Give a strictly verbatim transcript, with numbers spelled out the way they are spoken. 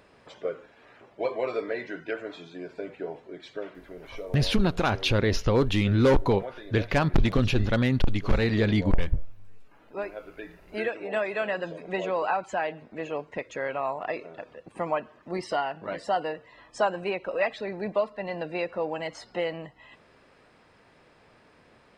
But what what are the major differences do you think you'll experience between the shuttle? Nessuna traccia resta oggi in loco del campo di concentramento di Coreglia Ligure. Well, you don't, you know, you don't have the visual outside visual picture at all. I, from what we saw, right. we saw the saw the vehicle. Actually, we've both been in the vehicle when it's been